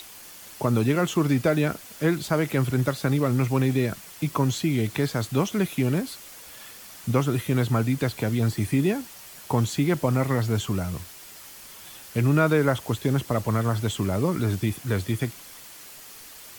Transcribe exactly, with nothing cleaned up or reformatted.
Cuando llega al sur de Italia, él sabe que enfrentarse a Aníbal no es buena idea y consigue que esas dos legiones, dos legiones malditas que había en Sicilia, consigue ponerlas de su lado. En una de las cuestiones para ponerlas de su lado, les, di- les dice